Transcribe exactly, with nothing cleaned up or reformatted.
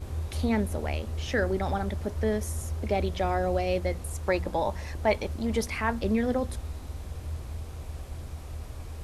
cans away. Sure, we don't want them to put the spaghetti jar away that's breakable, but if you just have in your little